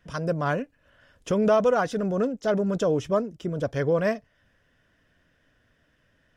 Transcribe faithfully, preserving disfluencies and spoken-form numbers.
반대말. 정답을 아시는 분은 짧은 문자 오십 원, 긴 문자 백 원에